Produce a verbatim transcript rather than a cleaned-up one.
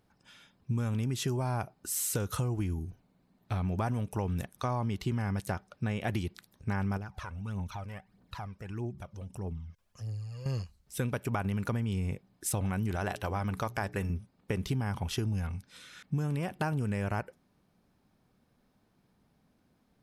เมืองนี้มีชื่อว่า Circleville อ่าหมู่บ้านวงกลมเนี่ยก็มีที่มามาจากในอดีตนานมาแล้วผังเมืองของเขาเนี่ยทำเป็นรูปแบบวงกลมซึ่งปัจจุบันนี้มันก็ไม่มีทรงนั้นอยู่แล้วแหละแต่ว่ามันก็กลายเป็นเป็นที่มาของชื่อเมืองเมืองนี้ตั้งอยู่ในรัฐ